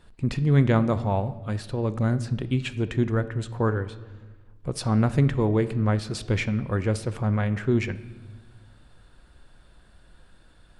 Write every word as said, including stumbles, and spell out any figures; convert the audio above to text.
Continuing down the hall, I stole a glance into each of the two directors' quarters, but saw nothing to awaken my suspicion or justify my intrusion.